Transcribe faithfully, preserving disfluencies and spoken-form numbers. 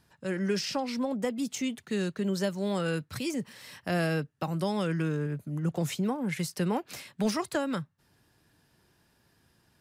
euh, le changement d'habitude que, que nous avons euh, prise euh, pendant le, le confinement, justement. Bonjour Tom.